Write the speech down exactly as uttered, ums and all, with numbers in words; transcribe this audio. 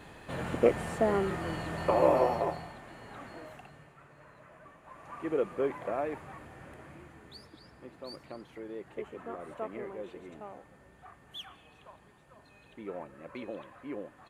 It's um. Oh. Give it a boot, Dave. Next time it comes through there, kick the bloody thing. Here it goes again. Behind now, behind, behind.